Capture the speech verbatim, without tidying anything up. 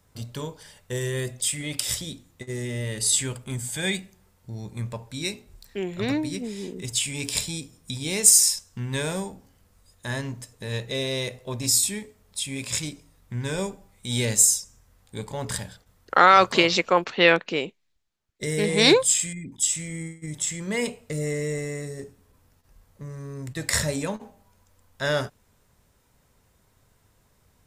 Dito, euh, tu écris euh, sur une feuille ou un papier, un papier, Mhm. et tu écris yes, no, and euh, et au-dessus, tu écris no, yes, le contraire, Ah, ok, d'accord? j'ai compris, ok. Et Mhm. tu, tu, tu mets euh, hum, de crayons, un